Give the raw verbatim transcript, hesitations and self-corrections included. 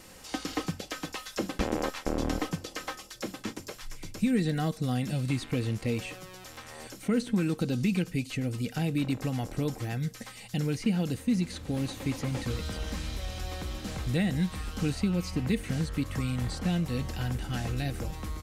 Here is an outline of this presentation. First, we'll look at the bigger picture of the I B Diploma program and we'll see how the physics course fits into it. Then, we'll see what's the difference between standard and higher level.